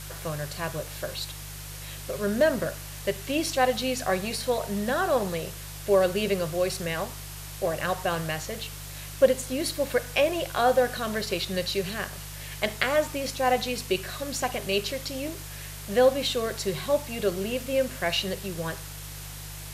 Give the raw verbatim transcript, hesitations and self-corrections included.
phone or tablet first. But remember that these strategies are useful not only for leaving a voicemail or an outbound message, but it's useful for any other conversation that you have. And as these strategies become second nature to you, they'll be sure to help you to leave the impression that you want